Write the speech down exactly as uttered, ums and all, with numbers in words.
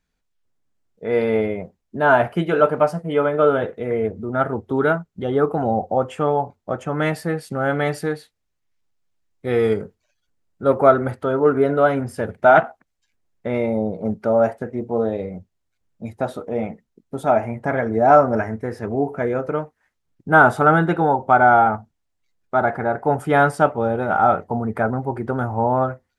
Eh, nada, es que yo, lo que pasa es que yo vengo de, eh, de una ruptura, ya llevo como ocho, ocho meses, nueve meses, eh, lo cual me estoy volviendo a insertar eh, en todo este tipo de, en esta, so- eh, tú sabes, en esta realidad donde la gente se busca y otro. Nada, solamente como para, para crear confianza, poder ah, comunicarme un poquito mejor